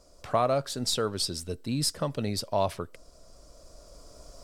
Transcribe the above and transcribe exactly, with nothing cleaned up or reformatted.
products and services that these companies offer